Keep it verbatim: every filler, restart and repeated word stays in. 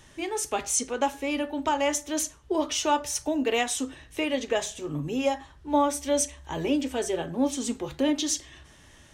Minas participa da feira com palestras, workshops, congresso, feira de gastronomia, mostras, além de fazer anúncios importantes